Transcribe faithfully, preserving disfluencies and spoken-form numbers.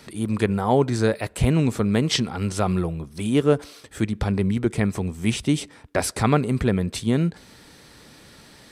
eben genau diese Erkennung von Menschenansammlungen wäre für die Pandemiebekämpfung wichtig. Das kann man implementieren.